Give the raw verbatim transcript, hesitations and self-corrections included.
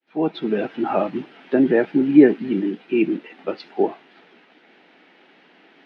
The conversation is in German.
vorzuwerfen haben, dann werfen wir ihnen eben etwas vor.